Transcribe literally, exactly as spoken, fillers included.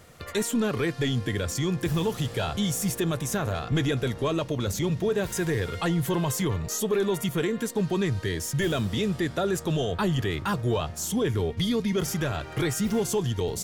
Es una red de integración tecnológica y sistematizada, mediante el cual la población puede acceder a información sobre los diferentes componentes del ambiente, tales como aire, agua, suelo, biodiversidad, residuos sólidos,